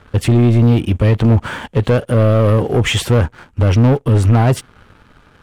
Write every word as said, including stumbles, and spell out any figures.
телевидения, и поэтому это э, общество должно знать